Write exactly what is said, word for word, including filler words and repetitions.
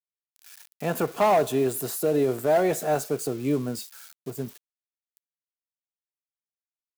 Anthropology is the study of various aspects of humans within